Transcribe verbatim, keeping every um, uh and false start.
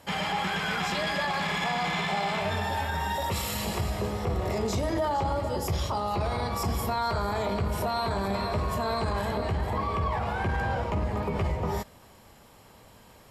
And your love is hard to find, find, find.